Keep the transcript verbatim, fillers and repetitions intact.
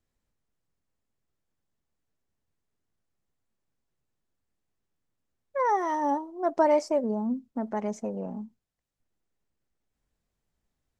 Ah, me parece bien, me parece bien.